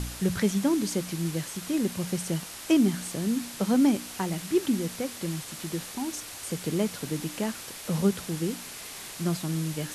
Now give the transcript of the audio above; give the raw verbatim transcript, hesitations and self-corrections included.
Le président de cette université, le professeur Emerson, remet à la bibliothèque de l'Institut de France cette lettre de Descartes retrouvée dans son université.